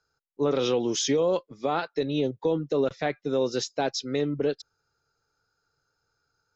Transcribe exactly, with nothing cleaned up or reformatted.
La resolució va tenir en compte l'efecte dels estats membres.